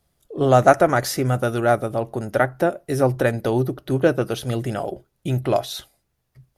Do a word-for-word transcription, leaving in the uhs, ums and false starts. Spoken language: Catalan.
La data màxima de durada del contracte és el trenta-u d'octubre de dos mil dinou, inclòs.